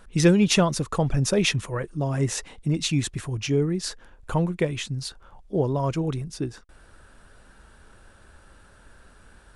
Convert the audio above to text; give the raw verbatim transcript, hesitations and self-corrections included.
His only chance of compensation for it lies in its use before juries, congregations, or large audiences.